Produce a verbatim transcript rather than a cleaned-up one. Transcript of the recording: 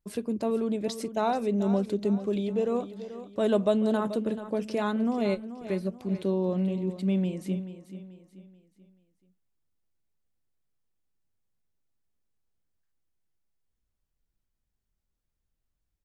frequentavo l'università avendo molto tempo libero, poi l'ho abbandonato per qualche anno e ho preso appunto negli ultimi mesi.